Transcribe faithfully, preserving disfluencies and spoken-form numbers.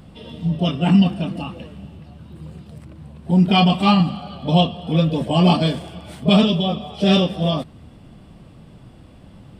उन पर रहमत करता है। उनका मकाम बहुत बुलंद और बाला है। बहर बर शहर फुरात